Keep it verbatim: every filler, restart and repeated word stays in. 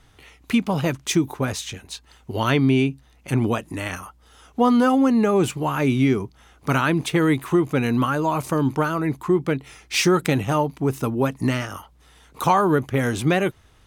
People have two questions, why me and what now? Well, no one knows why you, but I'm Terry Crouppen, and my law firm Brown and Crouppen sure can help with the what now. Car repairs, medical